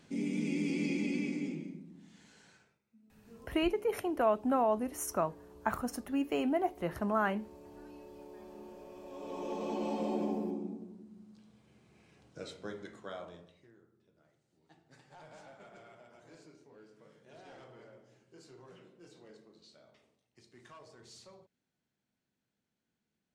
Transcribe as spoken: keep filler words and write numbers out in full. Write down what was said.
Pryd ydych chi'n dod nôl i'r ysgol achos ydw i ddim yn edrych ymlaen? Let's bring the crowd in here tonight. This is where it's supposed to, yeah. This is where this is where it's supposed to sound. It's because they're so